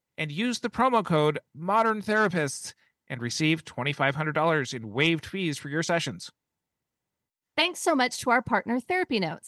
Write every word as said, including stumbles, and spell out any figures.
and use the promo code Modern Therapists and receive twenty-five hundred dollars in waived fees for your sessions. Thanks so much to our partner, Therapy Notes.